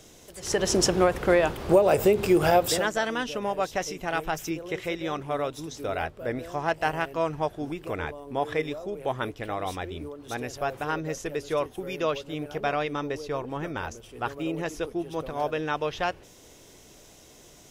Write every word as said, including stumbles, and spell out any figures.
به نظر من شما با کسی طرف هستید که خیلی آنها را دوست دارد و می‌خواهد در حق آنها خوبی کند. ما خیلی خوب با هم کنار آمدیم و نسبت به هم حس بسیار خوبی داشتیم که برای من بسیار مهم است. وقتی این حس خوب متقابل نباشد